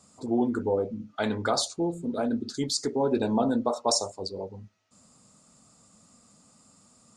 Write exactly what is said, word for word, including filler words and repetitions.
Wohngebäuden, einem Gasthof und einem Betriebsgebäude der Mannenbach Wasserversorgung.